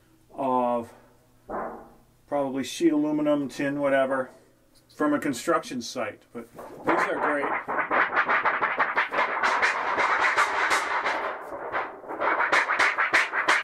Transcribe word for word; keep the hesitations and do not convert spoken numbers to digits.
of probably sheet aluminum, tin, whatever, from a construction site. But these are great.